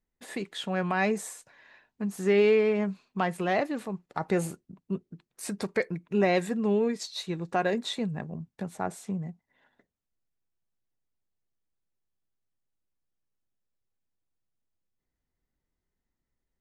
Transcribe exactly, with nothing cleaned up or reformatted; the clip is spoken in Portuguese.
Fiction é mais, vamos dizer, mais leve, vamos- apes- se tu pe- leve no estilo Tarantino, né? Vamos pensar assim, né?